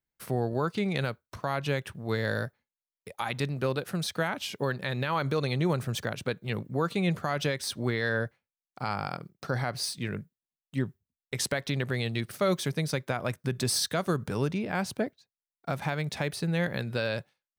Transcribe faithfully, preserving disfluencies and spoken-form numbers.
for working in a project where I didn't build it from scratch, or and now I'm building a new one from scratch. But you know, working in projects where uh, perhaps you know you're expecting to bring in new folks or things like that, like the discoverability aspect of having types in there and the